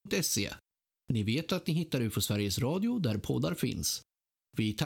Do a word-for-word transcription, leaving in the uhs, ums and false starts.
punkt se. Ni vet att ni hittar U F O Sveriges Radio där poddar finns. Vi